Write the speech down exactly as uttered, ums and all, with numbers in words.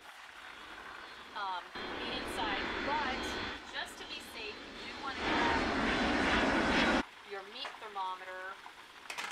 um, be inside, but just to be safe, you do want to grab your meat thermometer